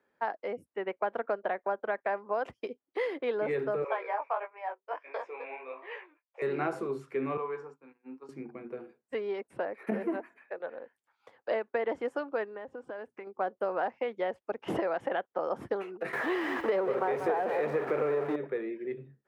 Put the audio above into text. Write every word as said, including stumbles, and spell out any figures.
este, de cuatro contra cuatro acá en bot y, y los y tops todo, allá farmeando. En su mundo. El Nasus, que no lo ves hasta el minuto cincuenta. Sí, exacto. No, no, no. Eh, pero si es un buen Nasus, sabes que en cuanto baje ya es porque se va a hacer a todos un, de un ese, ese perro ya tiene pedigrí.